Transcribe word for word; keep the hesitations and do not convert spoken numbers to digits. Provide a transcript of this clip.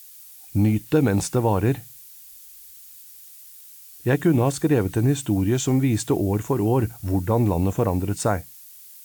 Nyt det mens det varer. Jeg kunne ha skrevet en historie som viste år for år hvordan landet forandret seg.